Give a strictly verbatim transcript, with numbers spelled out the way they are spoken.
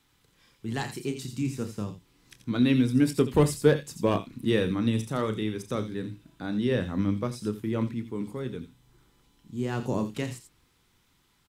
Would you like to introduce yourself? My name is Mister Prospect, but yeah, my name is Tyrell Davis Duglin, and yeah, I'm ambassador for young people in Croydon. Yeah, I got a guest